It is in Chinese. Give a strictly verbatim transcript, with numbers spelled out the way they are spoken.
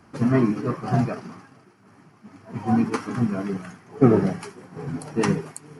前面有一个合成表嘛，就是那个合成表里面。对对对。对。